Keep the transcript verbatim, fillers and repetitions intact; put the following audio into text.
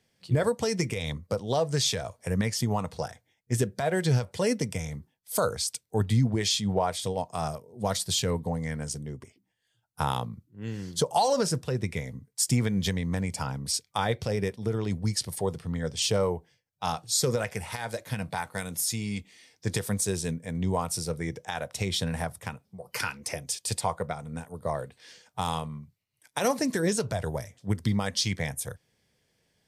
Never played the game, but love the show, and it makes me want to play. Is it better to have played the game first, or do you wish you watched a uh, watched the show going in as a newbie? Um, mm. So all of us have played the game, Steven and Jimmy, many times. I played it literally weeks before the premiere of the show, uh, so that I could have that kind of background and see the differences and, and nuances of the adaptation and have kind of more content to talk about in that regard. Um, I don't think there is a better way, would be my cheap answer.